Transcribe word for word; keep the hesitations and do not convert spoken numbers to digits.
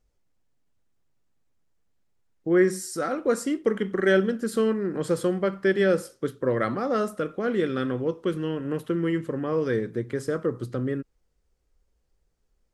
Pues algo así, porque pues, realmente son, o sea, son bacterias pues programadas tal cual y el nanobot pues no, no estoy muy informado de, de qué sea, pero pues también